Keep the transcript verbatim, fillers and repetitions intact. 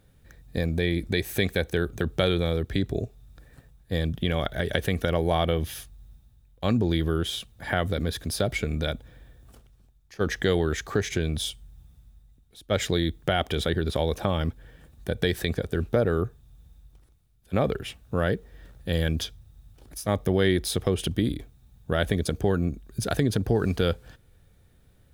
and they, they think that they're they're better than other people. And, you know, I, I think that a lot of unbelievers have that misconception that churchgoers, Christians, especially Baptists, I hear this all the time, that they think that they're better than others, right? And it's not the way it's supposed to be, right? I think it's important. It's, I think it's important to